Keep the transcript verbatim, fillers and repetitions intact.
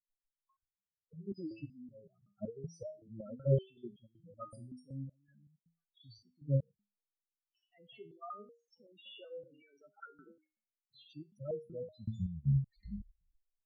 这个事情呢，还有小的两个世界城市到今天是十个。And she loves to show videos of her roof. She does love to see